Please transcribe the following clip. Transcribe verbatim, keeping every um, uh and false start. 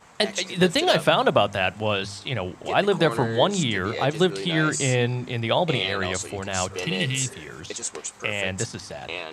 And the thing I found about that was, you know, I lived there for one year. I've lived here in, in the Albany area for now two and a half years. And this is sad.